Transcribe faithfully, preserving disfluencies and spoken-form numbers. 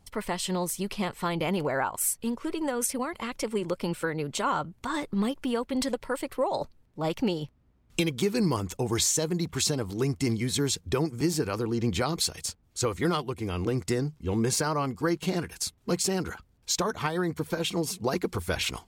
professionals you can't find anywhere else, including those who aren't actively looking for a new job, but might be open to the perfect role, like me. In a given month, over seventy percent of LinkedIn users don't visit other leading job sites. So if you're not looking on LinkedIn, you'll miss out on great candidates, like Sandra. Start hiring professionals like a professional.